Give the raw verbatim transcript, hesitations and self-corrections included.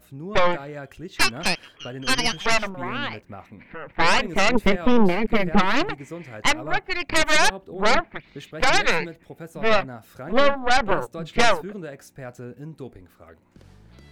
nur Gaia Klitschner bei den Olympischen Spielen mitmachen. Training ist unfair und gefährlich für die Gesundheit, aber überhaupt ohne. Wir sprechen jetzt mit Professor Werner Frankl, der ist Deutschlands führender Experte in Dopingfragen.